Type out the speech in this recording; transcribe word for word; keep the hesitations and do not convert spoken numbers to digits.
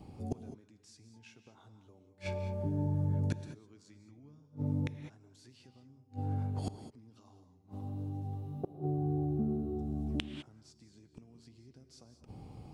oder medizinische Behandlung. Bitte höre sie nur in einem sicheren, ruhigen Raum. Du kannst diese Hypnose jederzeit